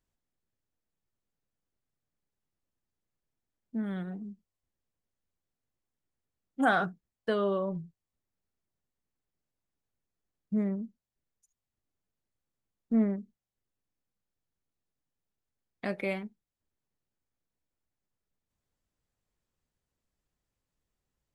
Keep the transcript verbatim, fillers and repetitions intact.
हम्म। हाँ। तो हम्म। हम्म। ओके।